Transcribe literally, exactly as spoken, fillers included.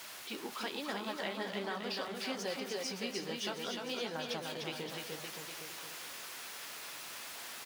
Die Ukraine hat eine dynamische und vielseitige Zivilgesellschaft und Medienlandschaft entwickelt.